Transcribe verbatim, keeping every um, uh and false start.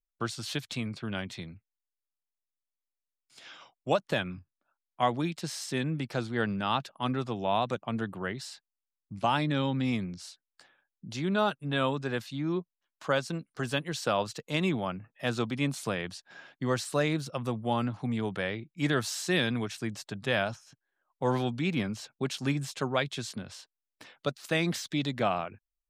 verses fifteen through nineteen. What then? Are we to sin because we are not under the law but under grace? By no means. Do you not know that if you present present yourselves to anyone as obedient slaves, you are slaves of the one whom you obey, either of sin, which leads to death, or of obedience, which leads to righteousness? But thanks be to God,